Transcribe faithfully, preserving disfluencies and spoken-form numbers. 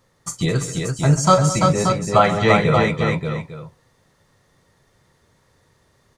Skills and Succeeded by Jago.